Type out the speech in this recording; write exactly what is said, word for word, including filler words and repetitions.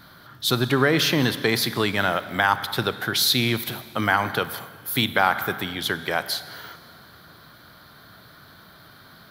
So the duration is basically going to map to the perceived amount of feedback that the user gets.